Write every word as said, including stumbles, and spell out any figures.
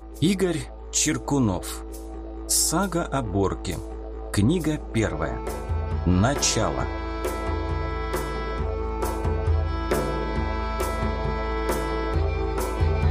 Игорь Чиркунов. Сага о Борке. Книга первая. Начало.